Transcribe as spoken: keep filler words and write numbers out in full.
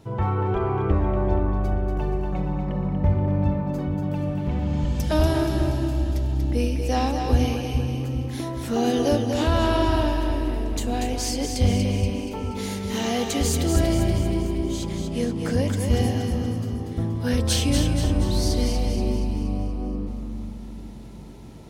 Be that way, fall apart twice a day. I just wish you could feel what you say.